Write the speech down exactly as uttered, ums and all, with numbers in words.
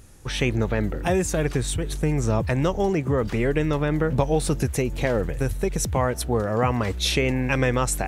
shave November. I decided to switch things up and not only grow a beard in November, but also to take care of it. The thickest parts were around my chin and my mustache.